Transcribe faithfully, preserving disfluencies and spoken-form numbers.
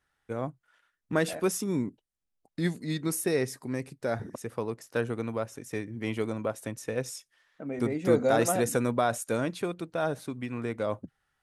Ó. Mas, tipo É. assim, e, e no C S, como é que tá? Você falou que você tá jogando bastante, você vem jogando bastante C S. Eu me Tu, vejo tu tá jogando, mas estressando bastante ou tu tá subindo legal?